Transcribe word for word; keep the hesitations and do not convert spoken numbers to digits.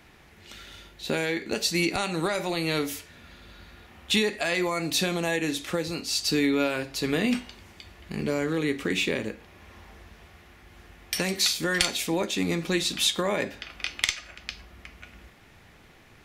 So that's the unravelling of Jet A one Terminator's presence to, uh, to me, and I really appreciate it. Thanks very much for watching, and please subscribe.